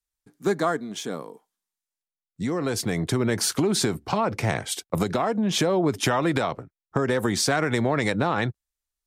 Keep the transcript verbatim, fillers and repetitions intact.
The Garden Show. You're listening to an exclusive podcast of The Garden Show with Charlie Dobbin, heard every Saturday morning at nine